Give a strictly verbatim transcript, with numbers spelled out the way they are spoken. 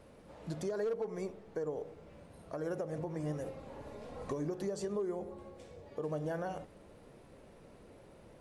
Yo estoy alegre por mí, pero alegre también por mi género. Que hoy lo estoy haciendo yo, pero mañana